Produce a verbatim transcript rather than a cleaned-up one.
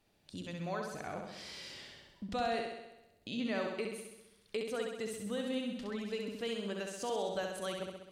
even more so. But, you know, it's it's like this living, breathing thing with a soul that's like a